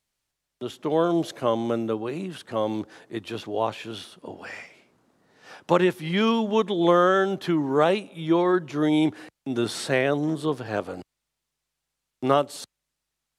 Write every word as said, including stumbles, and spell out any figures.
The storms come and the waves come, it just washes away. But if you would learn to write your dream in the sands of heaven, not